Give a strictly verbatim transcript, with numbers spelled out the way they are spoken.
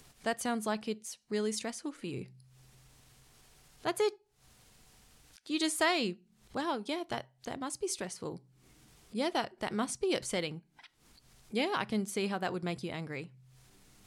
That sounds like it's really stressful for you. That's it. You just say, wow, yeah, that, that must be stressful. Yeah, that, that must be upsetting. Yeah, I can see how that would make you angry.